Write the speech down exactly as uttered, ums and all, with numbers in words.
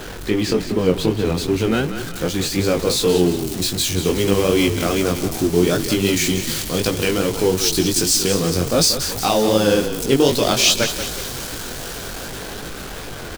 Tie výsledky boli absolútne zaslúžené. Každý z tých zápasov, myslím si, že dominovali, hrali na puku, boli aktívnejší. Mali tam priemer okolo štyridsať striel na zápas, ale nebolo to až tak